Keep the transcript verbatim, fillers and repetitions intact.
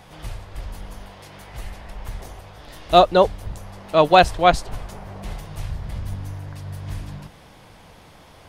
Oh, nope. Uh, west, west.